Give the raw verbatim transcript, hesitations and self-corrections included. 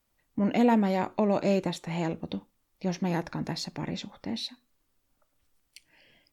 Mun elämä ja olo ei tästä helpotu, jos mä jatkan tässä parisuhteessa.